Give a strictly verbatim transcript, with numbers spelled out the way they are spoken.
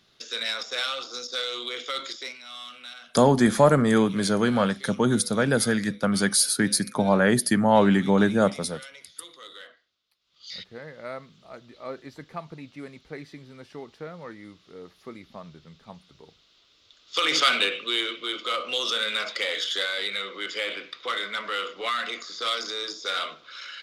Taudi farmi jõudmise võimalike põhjuste väljaselgitamiseks sõitsid kohale Eesti Maaülikooli teadlased. Okay. Um, is the company due any placings in the short term, or are you uh, fully funded and comfortable? Fully funded. We, we've got more than enough cash. Uh, you know, we've had quite a number of warrant exercises. Um,